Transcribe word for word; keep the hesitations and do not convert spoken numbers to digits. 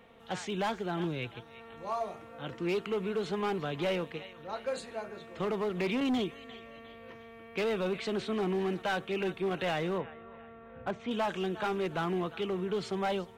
अस्सी लाख दाणू है के और तू एकलो बीड़ो सामान भाग्यायो के थोड़ो बहुत डरियो ही नहीं केवे भविष्य सुन हनुमंता अकेलो क्यों अटे आयो अस्सी लाख लंका में दाणू अकेलो बीड़ो समायो